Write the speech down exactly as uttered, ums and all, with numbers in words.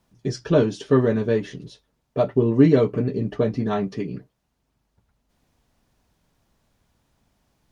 is closed for renovations, but will reopen in twenty nineteen.